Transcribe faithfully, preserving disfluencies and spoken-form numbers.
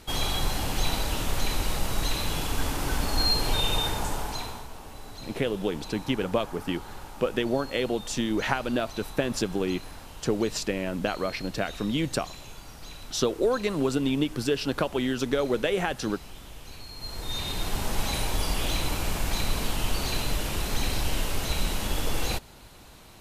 and Caleb Williams, to keep it a buck with you. But they weren't able to have enough defensively to withstand that rushing attack from Utah. So Oregon was in the unique position a couple years ago where they had to